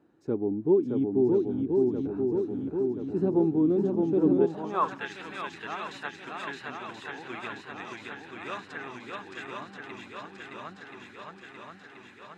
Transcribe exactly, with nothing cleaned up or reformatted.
시사본부 이부 이부 이부 시사본부는 청취자분들의 참여